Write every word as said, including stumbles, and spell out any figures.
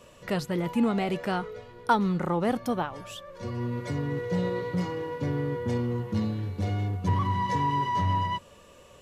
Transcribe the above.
Cas de Llatinoamèrica amb Roberto Daus.